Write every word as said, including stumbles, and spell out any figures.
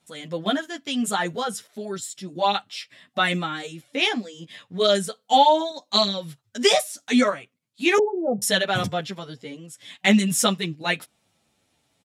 land. But one of the things I was forced to watch by my family was all of this. You're right. You know when you're upset about a bunch of other things, and then something like